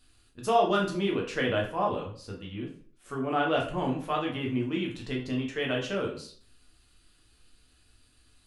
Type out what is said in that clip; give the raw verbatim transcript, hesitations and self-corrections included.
"It's all one to me what trade I follow," said the youth, "for when I left home father gave me leave to take to any trade I chose."